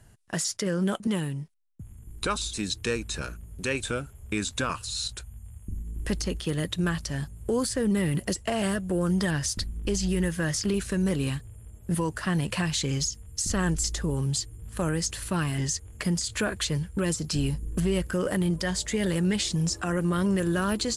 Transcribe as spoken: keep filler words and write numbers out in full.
are still not known. Dust is data, data is dust. Particulate matter, also known as airborne dust, is universally familiar. Volcanic ashes, sandstorms, forest fires, construction residue, vehicle and industrial emissions are among the largest